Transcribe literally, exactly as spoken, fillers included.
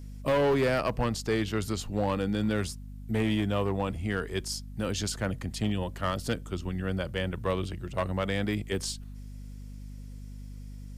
oh yeah, up on stage there's this one, and then there's maybe another one here. It's no, it's just kind of continual and constant, because when you're in that band of brothers like you're talking about, Andy, it's